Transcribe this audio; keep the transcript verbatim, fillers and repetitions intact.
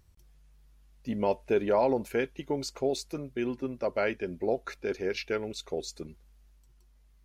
Die Material- und Fertigungskosten bilden dabei den Block der Herstellungskosten.